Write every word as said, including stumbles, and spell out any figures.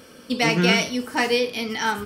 baguette, mm-hmm. you cut it in um,